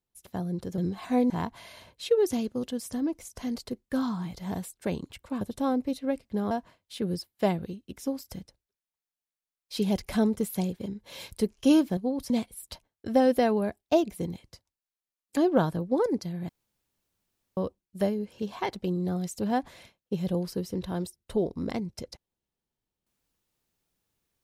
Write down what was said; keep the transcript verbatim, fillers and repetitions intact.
fell into them. Her and her, she was able to some extent to guide her strange craft. By the time Peter recognized her, she was very exhausted. She had come to save him, to give a water nest, though there were eggs in it. I rather wonder, for though he had been nice to her, he had also sometimes tormented her.